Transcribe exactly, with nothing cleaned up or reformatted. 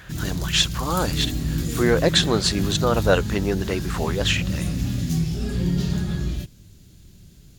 I am much surprised, for your excellency was not of that opinion the day before yesterday.